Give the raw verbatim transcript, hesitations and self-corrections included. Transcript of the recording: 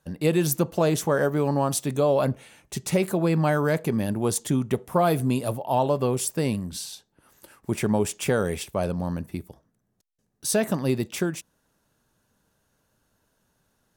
It is the place where everyone wants to go. And to take away my recommend was to deprive me of all of those things which are most cherished by the Mormon people. Secondly, the church